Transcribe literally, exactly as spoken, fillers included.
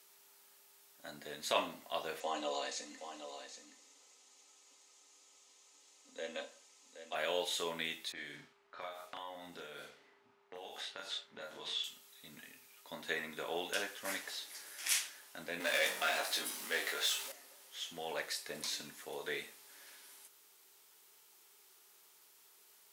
and then some other finalizing, finalizing. Then, then I also need to cut down the box that's, that was in, containing the old electronics, and then I, I have to make a small extension for the